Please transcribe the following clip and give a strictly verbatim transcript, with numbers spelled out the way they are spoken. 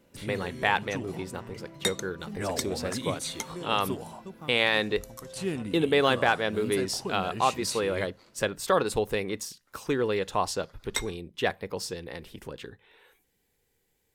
mainline Batman movies, not things like Joker, not things like Suicide Squad. Um, and in the mainline Batman movies, uh, obviously, like I said at the start of this whole thing, it's clearly a toss-up between Jack Nicholson and Heath Ledger.